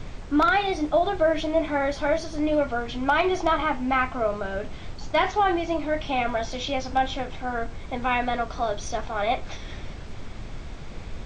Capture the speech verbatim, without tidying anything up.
Mine is an older version than hers. Hers is a newer version. Mine does not have macro mode. So that's why I'm using her camera. So she has a bunch of her environmental club stuff on it.